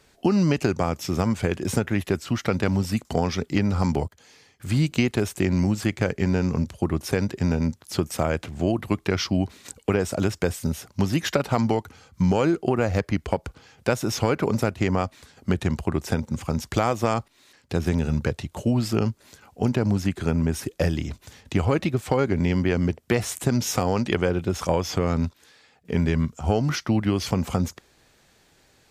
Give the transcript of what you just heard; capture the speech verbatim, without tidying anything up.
unmittelbar zusammenfällt, ist natürlich der Zustand der Musikbranche in Hamburg. Wie geht es den MusikerInnen und ProduzentInnen zurzeit? Wo drückt der Schuh? Oder ist alles bestens? Musikstadt Hamburg, Moll oder Happy Pop? Das ist heute unser Thema mit dem Produzenten Franz Plaza, der Sängerin Betty Kruse und der Musikerin Miss Ellie. Die heutige Folge nehmen wir mit bestem Sound, ihr werdet es raushören, in den Home Studios von Franz